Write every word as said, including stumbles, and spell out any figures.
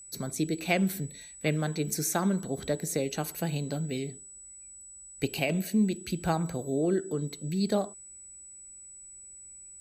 muss man sie bekämpfen, wenn man den Zusammenbruch der Gesellschaft verhindern will. Bekämpfen mit Pipamperol und wieder